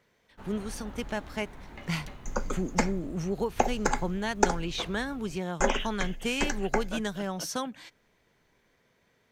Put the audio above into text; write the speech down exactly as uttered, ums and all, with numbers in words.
Vous ne vous sentez pas prête? Bah, vous, vous, vous referez une promenade dans les chemins, vous irez reprendre un thé, vous redînerez ensemble.